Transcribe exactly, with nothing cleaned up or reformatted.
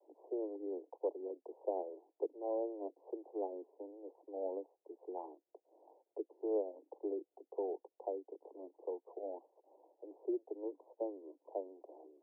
Consumed with what he had to say, but knowing that scintillation, the smallest, is light, the cure to let the talk take its natural course, and said the next thing that came to him.